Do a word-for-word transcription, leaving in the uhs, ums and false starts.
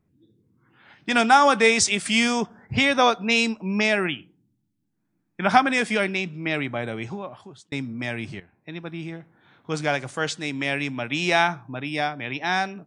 You know, nowadays, if you hear the name Mary, you know, how many of you are named Mary, by the way? Who, who's named Mary here? Anybody here? Who's got like a first name Mary? Maria, Maria, Mary Ann,